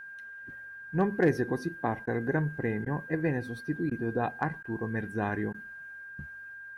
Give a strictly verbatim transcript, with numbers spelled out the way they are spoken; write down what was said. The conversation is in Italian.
Non prese così parte al Gran Premio e venne sostituito da Arturo Merzario.